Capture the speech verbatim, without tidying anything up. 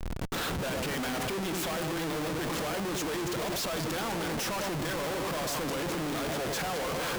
that came after. The five-ring Olympic flag was waved upside down at Trocadero across the way from the Eiffel Tower.